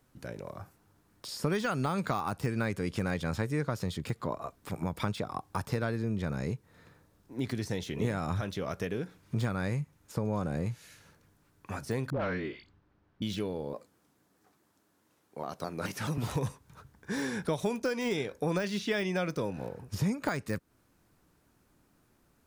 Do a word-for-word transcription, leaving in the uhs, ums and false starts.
みたいのは。それじゃなんか当てれないといけないじゃん。斉藤隆選手結構、まあ、パンチ当てられるんじゃない？ミクル選手にパンチを当てるじゃない？そう思わない？まあ、前回以上は当たんないと思う本当に同じ試合になると思う。前回って